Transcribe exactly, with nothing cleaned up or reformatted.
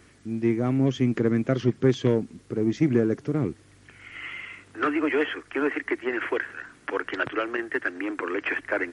digamos, incrementar su peso previsible electoral. No digo yo eso, quiero decir que tiene fuerza, porque naturalmente también por el hecho de estar en